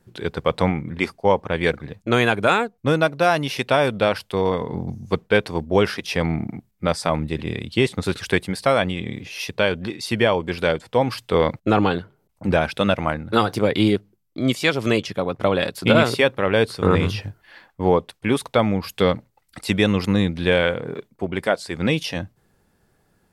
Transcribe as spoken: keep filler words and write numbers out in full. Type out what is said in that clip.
это потом легко опровергли. Но иногда? Но иногда они считают, да, что вот этого больше, чем на самом деле есть. Ну, в смысле, что эти места, они считают, себя убеждают в том, что... Нормально. Да, что нормально. Ну, типа, и не все же в Nature как бы отправляются, и да? И не все отправляются в uh-huh. Nature. Вот. Плюс к тому, что тебе нужны для публикации в Nature